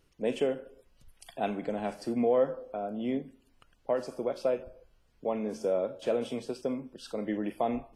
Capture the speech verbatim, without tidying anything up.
nature. And we're going to have two more uh, new parts of the website. One is a challenging system, which is going to be really fun.